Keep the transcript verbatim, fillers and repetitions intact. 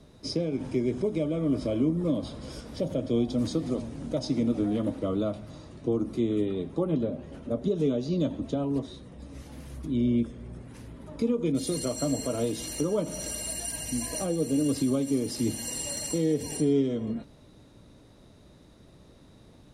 Ser que después que hablaron los alumnos, ya está todo hecho. Nosotros casi que no tendríamos que hablar, porque pone la, la piel de gallina escucharlos, y creo que nosotros trabajamos para eso. Pero bueno, algo tenemos igual que decir. Este...